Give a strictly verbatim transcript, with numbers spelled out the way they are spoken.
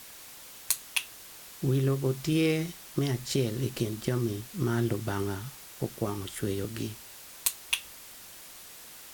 Wilogo tye me acel I kin jami ma Lubanga okwano chweyogi.